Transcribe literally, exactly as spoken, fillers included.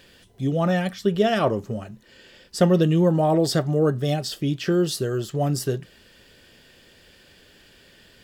you want to actually get out of one. Some of the newer models have more advanced features. There's ones that